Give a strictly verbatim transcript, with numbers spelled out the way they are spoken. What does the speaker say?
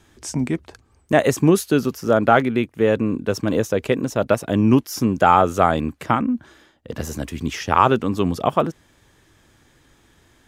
gibt? Ja, es musste sozusagen dargelegt werden, dass man erste Erkenntnis hat, dass ein Nutzen da sein kann. Dass es natürlich nicht schadet und so muss auch alles.